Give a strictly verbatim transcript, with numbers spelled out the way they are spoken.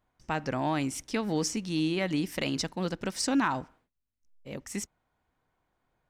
padrões que eu vou seguir ali frente à conduta profissional. É o que se